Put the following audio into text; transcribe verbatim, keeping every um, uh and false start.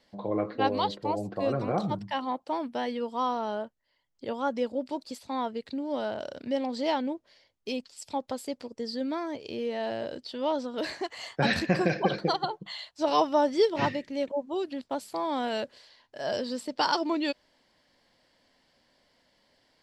Encore là Bah, pour, moi, euh, je pour pense en que parler, on dans verra. trente quarante ans, bah, il y aura, euh, il y aura des robots qui seront avec nous, euh, mélangés à nous, et qui se feront passer pour des humains. Et euh, tu vois, genre, un truc comme ça. Genre, on va vivre avec les robots d'une façon, euh, euh, je sais pas, harmonieuse.